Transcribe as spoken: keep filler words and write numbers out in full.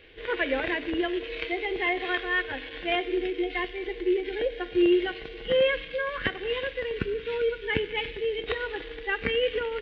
Maar ja, dat die jongens, dat zijn zij vragen. Wij zijn dit net als deze vliegen, dat vliegen. Eerst nog, aber hier is er een toezo, je moet naar je tekst vliegen, dat is het los.